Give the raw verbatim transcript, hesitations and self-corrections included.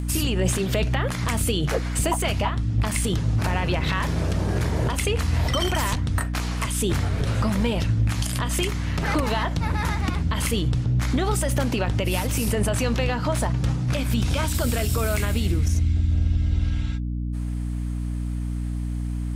Si desinfecta, así. Se seca, así. Para viajar, así. Comprar, así. Comer, así. Jugar, así. Nuevo cesto antibacterial sin sensación pegajosa. Eficaz contra el coronavirus.